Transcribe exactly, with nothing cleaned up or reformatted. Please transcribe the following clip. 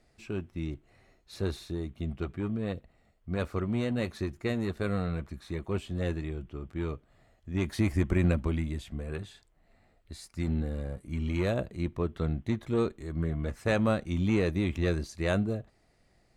ότι σας κινητοποιούμε με αφορμή ένα εξαιρετικά ενδιαφέρον αναπτυξιακό συνέδριο, το οποίο διεξήχθη πριν από λίγες ημέρες στην Ηλία υπό τον τίτλο με, με θέμα Ηλία δύο χιλιάδες τριάντα,